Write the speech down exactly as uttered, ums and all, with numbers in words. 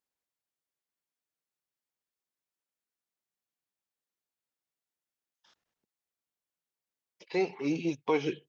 Sim, e, e depois